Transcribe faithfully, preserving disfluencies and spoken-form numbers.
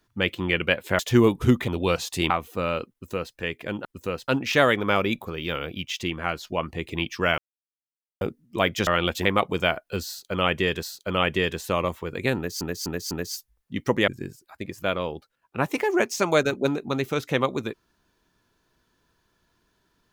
making it a bit fair to who can the worst team have uh, the first pick and the first and sharing them out equally. You know, each team has one pick in each round. Like just and letting came up with that as an idea to an idea to start off with. Again, this and this and this and this. You probably have this. I think it's that old. And I think I read somewhere that when when they first came up with it,